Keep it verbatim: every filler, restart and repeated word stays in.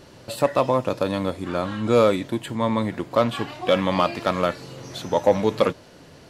Reset apakah datanya nggak hilang? Nggak, itu cuma menghidupkan dan mematikan sebuah komputer.